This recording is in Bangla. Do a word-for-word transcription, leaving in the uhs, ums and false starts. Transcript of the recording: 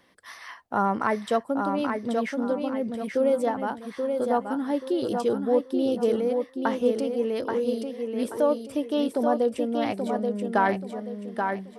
আম আর যখন আম তুমি আর মানে যখন তুমি সুন্দরবনের মানে ভিতরে সুন্দরবনের যাবা, ভিতরে তো যাবা, তখন হয় কি তো যে তখন হয় বোট কি নিয়ে যে গেলে বোট বা নিয়ে হেঁটে গেলে গেলে বা ওই হেঁটে গেলে ওই রিসোর্ট থেকেই রিসোর্ট তোমাদের জন্য থেকেই একজন তোমাদের জন্য গার্ড একজন গার্ড